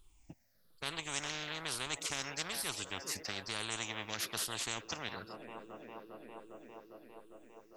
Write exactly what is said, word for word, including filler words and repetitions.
Kendi güvenilirliğimizle ve kendimiz yazacağız siteyi. Diğerleri gibi başkasına şey yaptırmayacağız.